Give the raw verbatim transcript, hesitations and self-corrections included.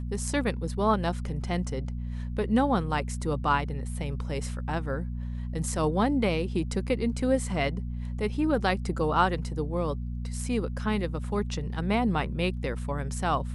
The servant was well enough contented, but no one likes to abide in the same place forever, and so one day he took it into his head that he would like to go out into the world to see what kind of a fortune a man might make there for himself.